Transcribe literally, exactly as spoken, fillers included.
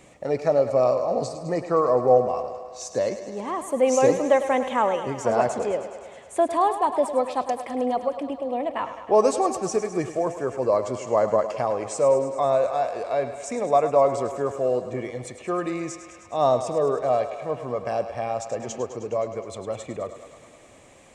And they kind of uh, almost make her a role model. Stay. Yeah, so they Stay. learn from their friend Kelly exactly. on what to do. So tell us about this workshop that's coming up. What can people learn about? Well, this one's specifically for fearful dogs, which is why I brought Callie. So uh, I, I've seen a lot of dogs that are fearful due to insecurities. Um, some are uh, coming from a bad past. I just worked with a dog that was a rescue dog